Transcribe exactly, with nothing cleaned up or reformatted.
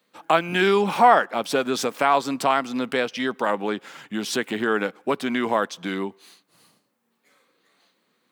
A new heart. I've said this a thousand times in the past year probably. You're sick of hearing it. What do new hearts do?